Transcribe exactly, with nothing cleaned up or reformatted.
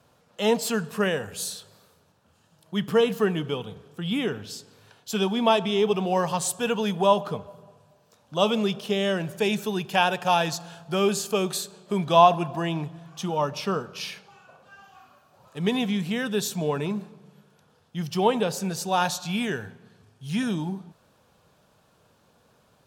answered prayers. We prayed for a new building for years so that we might be able to more hospitably welcome, lovingly care, and faithfully catechize those folks whom God would bring to our church. And many of you here this morning, you've joined us in this last year. You